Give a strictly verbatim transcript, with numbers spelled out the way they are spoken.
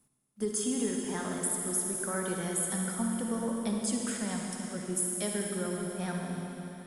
The Tudor palace was regarded as uncomfortable and too cramped for his ever-growing family.